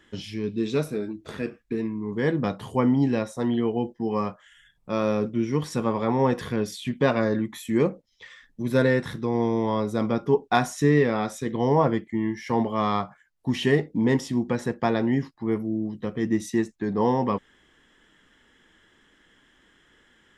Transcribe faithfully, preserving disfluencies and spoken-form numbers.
Je, déjà, c'est une très belle nouvelle. Bah, trois mille à cinq mille euros pour euh, euh, deux jours, ça va vraiment être super euh, luxueux. Vous allez être dans un bateau assez, assez grand avec une chambre à coucher. Même si vous passez pas la nuit, vous pouvez vous taper des siestes dedans. Bah,